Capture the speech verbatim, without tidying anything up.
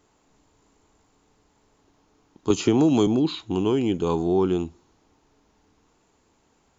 почему мой муж мной недоволен